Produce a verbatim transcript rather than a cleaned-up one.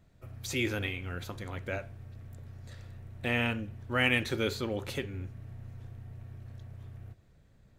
seasoning or something like that, and ran into this little kitten.